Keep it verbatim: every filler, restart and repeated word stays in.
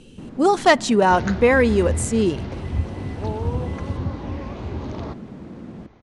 We'll fetch you out and bury you at sea.